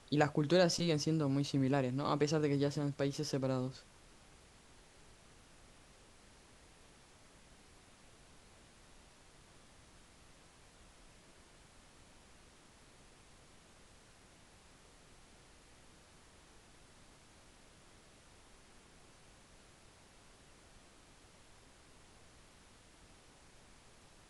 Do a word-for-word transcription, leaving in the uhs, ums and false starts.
Y las culturas siguen siendo muy similares, ¿no? A pesar de que ya sean países separados.